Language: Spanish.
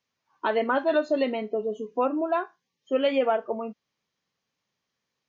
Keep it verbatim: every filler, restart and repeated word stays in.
Además de los elementos de su fórmula, suele llevar como